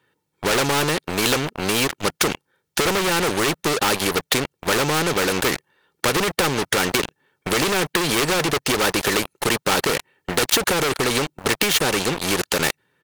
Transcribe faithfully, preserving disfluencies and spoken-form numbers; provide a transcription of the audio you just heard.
வளமான நிலம், நீர் மற்றும் திறமையான உழைப்பு ஆகியவற்றின் வளமான வளங்கள் பதினெட்டாம் நூற்றாண்டில் வெளிநாட்டு ஏகாதிபத்தியவாதிகளை, குறிப்பாக டச்சுக்காரர்களையும் பிரிட்டிஷாரையும் ஈர்த்தன.